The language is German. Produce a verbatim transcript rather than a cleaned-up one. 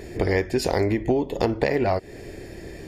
Breites Angebot an Beilagen.